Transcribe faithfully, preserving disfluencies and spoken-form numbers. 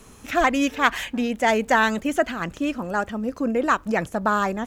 ค่ะดีค่ะดีใจจังที่สถานที่ของเราทำให้คุณได้หลับอย่างสบายนะ